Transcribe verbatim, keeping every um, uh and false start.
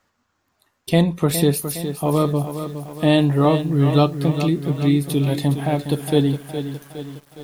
Ken persists, however, and Rob reluctantly agrees to let him have the filly.